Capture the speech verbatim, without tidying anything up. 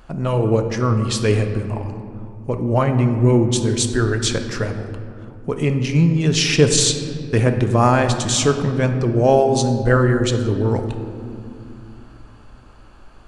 know what journeys they had been on, what winding roads their spirits had traveled, what ingenious shifts they had devised to circumvent the walls and barriers of the world.